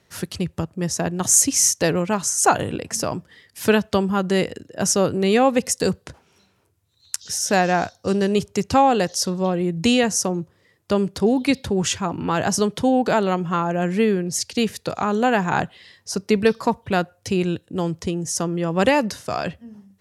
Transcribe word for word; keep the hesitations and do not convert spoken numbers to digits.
förknippat med så här nazister och rassar liksom. För att de hade, alltså när jag växte upp så här, under nittiotalet så var det ju det som de tog i Torshammar, alltså de tog alla de här runskrift och alla det här, så att det blev kopplat till någonting som jag var rädd för. Mm.